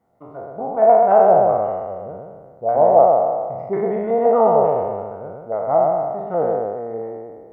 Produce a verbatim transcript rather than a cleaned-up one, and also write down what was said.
Bu nereden başlıyorsunuz? Yani bisiklet binmeyi ne zaman başlıyorsunuz? Ya ben size söyleyeyim.